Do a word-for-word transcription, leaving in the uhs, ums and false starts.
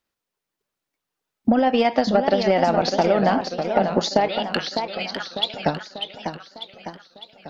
Molt aviat es va traslladar a Barcelona per cursar-hi estudis de música.